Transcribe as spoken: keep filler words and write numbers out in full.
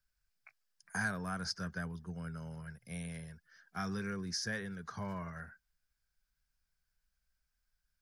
I had a lot of stuff that was going on, and I literally sat in the car